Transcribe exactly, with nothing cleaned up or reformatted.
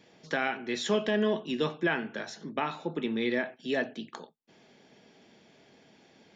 Consta de sótano y dos plantas, bajo, primera y ático.